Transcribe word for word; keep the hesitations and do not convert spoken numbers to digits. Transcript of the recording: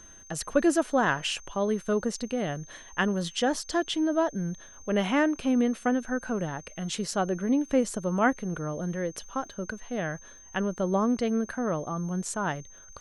As quick as a flash, Polly focused again and was just touching the button when a hand came in front of her Kodak and she saw the grinning face of a Marken girl under its pot hook of hair and with a long dangling curl on one side,